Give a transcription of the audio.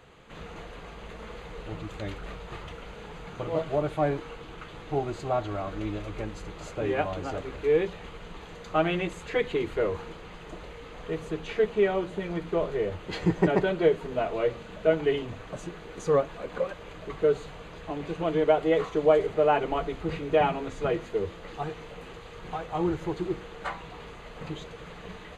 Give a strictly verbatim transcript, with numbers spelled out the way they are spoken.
What do you think? What, what, what if I pull this ladder out, lean it against it to stabilise it? Yeah, that'd be good. I mean, it's tricky, Phil. It's a tricky old thing we've got here. No, don't do it from that way. Don't lean. It's all right. I've got it. Because I'm just wondering about the extra weight of the ladder might be pushing down on the slates, Phil. I, I, I would have thought it would just